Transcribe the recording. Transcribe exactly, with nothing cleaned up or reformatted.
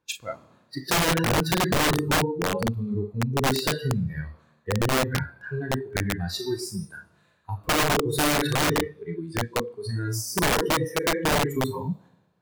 싶어요. 직장에는 책을 그만두고 모았던 돈으로 공부를 시작했는데요. 내년에가 탈락의 고비를 마시고 있습니다. 앞으로 고생할 저에게 그리고 이제껏 고생한 스스로에게 새벽기를 줘서